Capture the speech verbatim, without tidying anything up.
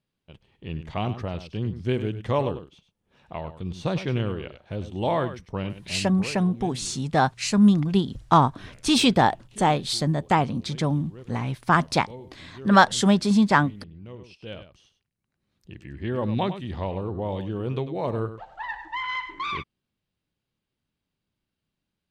in contrasting vivid colors. Our concession area has large print. 生生不息的生命力啊，继续的在神的带领之中来发展。那么，署名执行长。If you hear a monkey holler while you're in the water,